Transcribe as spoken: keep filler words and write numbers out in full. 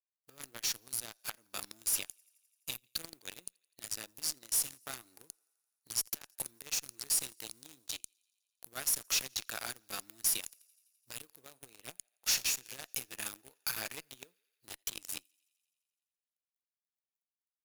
baba nibashohoza arubamu nsya. Ebitongore na za bizinesi empango nizita omu beeshongeze sente nyingi kubaasa kushagika arubamu nsya barikubahwera kushashurira ebirango aha rediyo na tiivi.